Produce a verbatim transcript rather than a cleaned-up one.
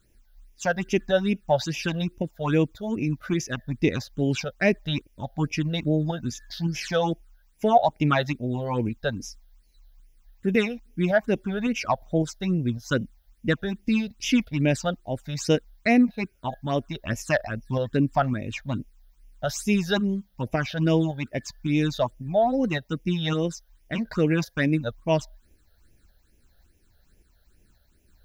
Strategically positioning portfolio to increase equity exposure at the opportunity moment is crucial for optimizing overall returns. Today, we have the privilege of hosting Vincent, Deputy Chief Investment Officer and Head of Multi-Asset at Burton Fund Management, a seasoned professional with experience of more than thirty years and career spanning across